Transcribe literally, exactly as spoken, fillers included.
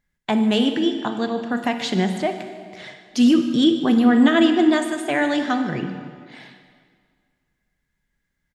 And maybe a little perfectionistic? Do you eat when you are not even necessarily hungry?